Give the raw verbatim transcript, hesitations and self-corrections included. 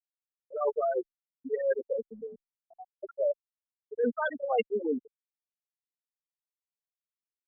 And I was like, yeah, the person is. It's not even like doing it.